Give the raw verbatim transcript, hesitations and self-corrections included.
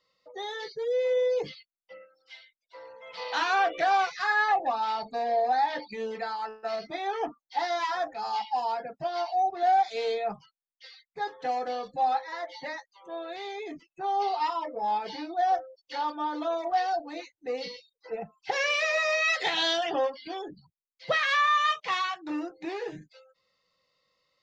I got I want to ask you dollar bill, and I got all the part over the ear. The total for accessories, so I want you to come along with me. Hey, I hope you, I got good.